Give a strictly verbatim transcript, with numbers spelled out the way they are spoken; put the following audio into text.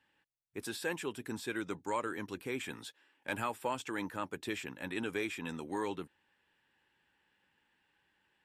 It's essential to consider the broader implications and how fostering competition and innovation in the world of